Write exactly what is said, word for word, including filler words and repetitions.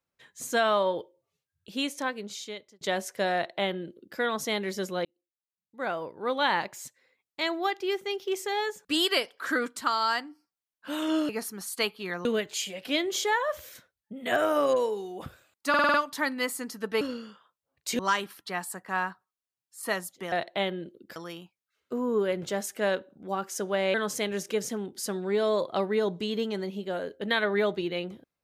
So he's talking shit to Jessica, and Colonel Sanders is like, bro, relax. And what do you think he says? Beat it, crouton. Biggest mistake of your life. To a chicken chef? No. Don't, don't turn this into the big to life, Jessica, says Billy. Uh, and Billy. Ooh, and Jessica walks away. Colonel Sanders gives him some real, a real beating, and then he goes, not a real beating,